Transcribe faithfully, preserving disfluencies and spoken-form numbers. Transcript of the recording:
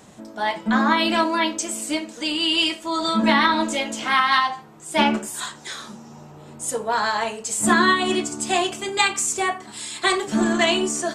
But I don't like to simply fool around and have sex. No. So I decided to take the next step and place a